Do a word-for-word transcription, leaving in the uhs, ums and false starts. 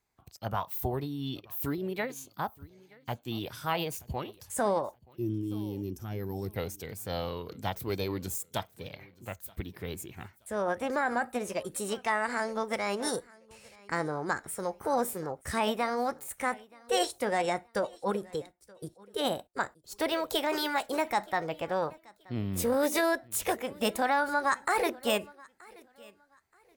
about forty-three meters up at the highest point. So in the, in the entire roller coaster. So that's where they were just stuck there. That's pretty crazy, huh? そうで、まあ待ってる時間いちじかんはんごぐらいに、あのまあそのコースの階段を使って人がやっと降りていって、まあ一人も怪我人はいなかったんだけど、うん、頂上近くでトラウマがあるけ